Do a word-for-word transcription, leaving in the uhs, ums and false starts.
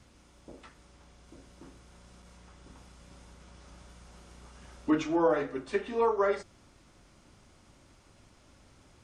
which were a particular race